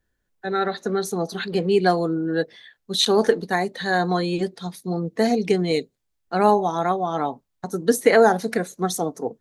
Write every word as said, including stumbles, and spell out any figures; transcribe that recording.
انا رحت مرسى مطروح، جميله وال... والشواطئ بتاعتها ميتها في منتهى الجمال. روعه روعه روعه، هتتبسطي قوي على فكره في مرسى مطروح.